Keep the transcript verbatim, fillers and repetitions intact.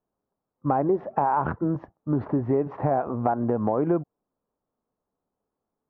Meines Erachtens müsste selbst Herr Vandermeulen